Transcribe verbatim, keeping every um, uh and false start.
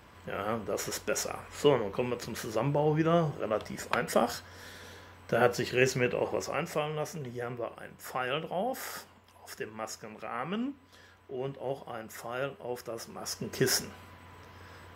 Ja, das ist besser. So, nun kommen wir zum Zusammenbau wieder. Relativ einfach. Da hat sich Resmed auch was einfallen lassen. Hier haben wir einen Pfeil drauf, auf dem Maskenrahmen und auch einen Pfeil auf das Maskenkissen.